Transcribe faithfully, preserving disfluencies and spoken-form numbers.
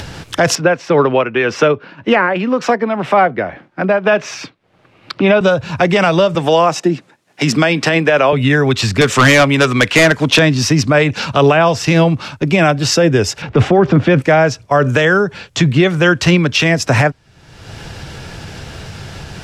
That's that's sort of what it is. So, yeah, he looks like a number five guy. And that that's, you know, the again, I love the velocity. He's maintained that all year, which is good for him. You know, the mechanical changes he's made allows him, again, I'll just say this, the fourth and fifth guys are there to give their team a chance to have